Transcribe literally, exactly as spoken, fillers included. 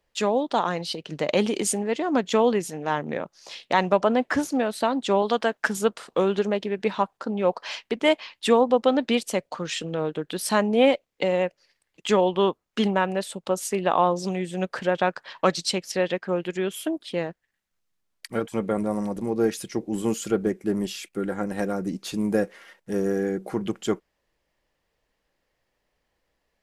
Joel da aynı şekilde. Ellie izin veriyor ama Joel izin vermiyor. Yani babana kızmıyorsan Joel'da da kızıp öldürme gibi bir hakkın yok. Bir de Joel babanı bir tek kurşunla öldürdü. Sen niye e, Joel'u bilmem ne sopasıyla ağzını yüzünü kırarak acı çektirerek öldürüyorsun ki? Evet, onu ben de anlamadım. O da işte çok uzun süre beklemiş. Böyle hani herhalde içinde e, kurdukça